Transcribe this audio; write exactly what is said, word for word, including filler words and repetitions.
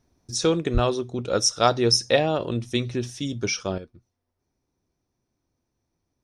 Position genauso gut als Radius "r" und Winkel "phi" beschreiben.